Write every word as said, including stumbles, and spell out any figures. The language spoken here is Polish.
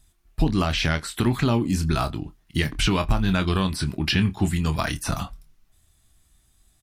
Podlasiak struchlał i zbladł, jak przyłapany na gorącym uczynku winowajca.